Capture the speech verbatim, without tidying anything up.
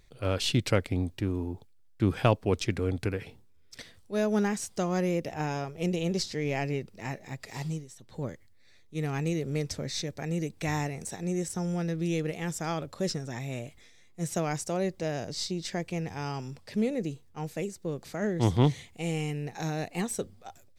uh, SheTrucking to to help what you're doing today? Well, when I started um, in the industry, I did I, I, I needed support. You know, I needed mentorship. I needed guidance. I needed someone to be able to answer all the questions I had. And so I started the SheTrucking um, community on Facebook first, mm-hmm. and uh, answered